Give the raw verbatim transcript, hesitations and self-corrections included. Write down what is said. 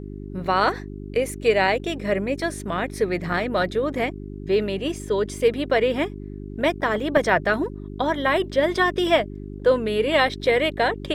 वाह! इस किराए के घर में जो स्मार्ट सुविधाएँ मौजूद हैं, वे मेरी सोच से भी परे हैं। मैं ताली बजाता हूँ और लाइट जल जाती है, तो मेरे आश्चर्य का